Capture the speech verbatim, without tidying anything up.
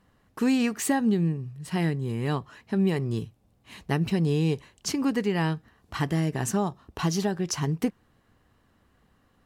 구이육삼 님 사연이에요. 현미 언니. 남편이 친구들이랑 바다에 가서 바지락을 잔뜩